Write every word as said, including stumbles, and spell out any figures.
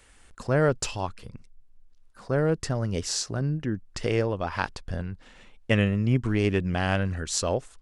Clara talking. Clara telling a slender tale of a hatpin and an inebriated man and herself